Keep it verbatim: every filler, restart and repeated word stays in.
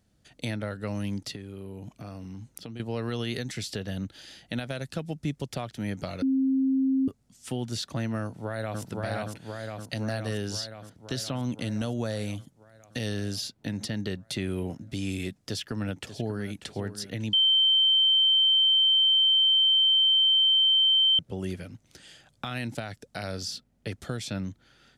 and are going to, um, some people are really interested in. And I've had a couple people talk to me about it. Full disclaimer right off the right bat, off, right off, and right that off, is right off, right this song right in no way right is intended to be discriminatory, discriminatory towards any believe in. I, in fact, as a person,